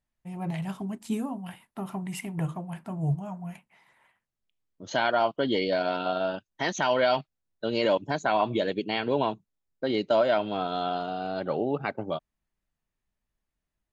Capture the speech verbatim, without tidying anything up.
Ê, bên này nó không có chiếu ông ơi, tôi không đi xem được ông ơi, tôi buồn quá ông ơi. Không sao đâu, có gì ờ, tháng sau đi không? Tôi nghe đồn tháng sau ông về lại Việt Nam đúng không? Có gì tối ông ờ, rủ hai con vợ.